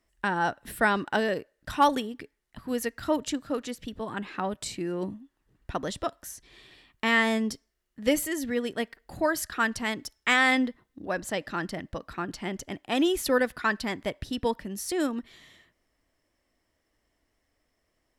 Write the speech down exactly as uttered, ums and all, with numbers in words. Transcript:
uh, from a colleague who is a coach who coaches people on how to publish books. And this is really like course content and website content, book content, and any sort of content that people consume